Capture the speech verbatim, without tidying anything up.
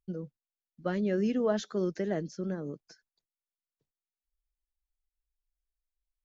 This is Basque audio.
Baina diru asko dutela entzuna dut.